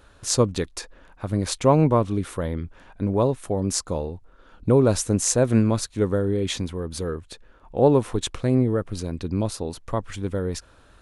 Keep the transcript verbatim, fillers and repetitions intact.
Subject: having a strong bodily frame and well-formed skull. No less than seven muscular variations were observed, all of which plainly represented muscles proper to the various